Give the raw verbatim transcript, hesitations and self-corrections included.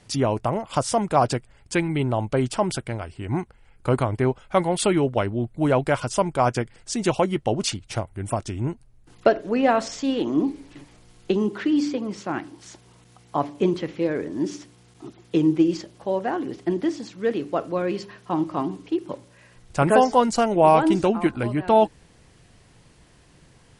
自由等核心價值正面臨被侵蝕嘅危險。佢強調，香港需要維護固有嘅核心價值，先至可以保持長遠發展。But we are seeing increasing signs of interference in these core values, and this is really what worries Hong Kong people. 陳方安生話：見到越嚟越多